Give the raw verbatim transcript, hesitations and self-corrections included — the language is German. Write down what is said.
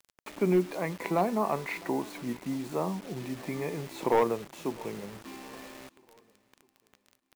Genügt ein kleiner Anstoß wie dieser, um die Dinge ins Rollen zu bringen.